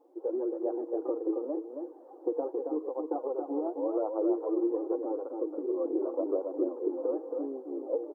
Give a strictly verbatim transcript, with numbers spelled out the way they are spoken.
Italiano de viaje al Corte Inglés. ¿Qué tal, Jesús? ¿Cómo estás? Buenos días. Hola, Javier. Javier, encantado de estar contigo aquí en la Asamblea Nacional. Esto es